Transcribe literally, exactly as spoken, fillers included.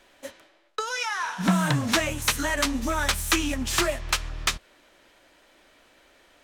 Booyah! Run, race, let 'em run, see 'em trip.